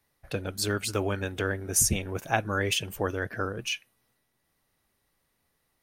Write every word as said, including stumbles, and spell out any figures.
The captain observes the women during this scene with admiration for their courage.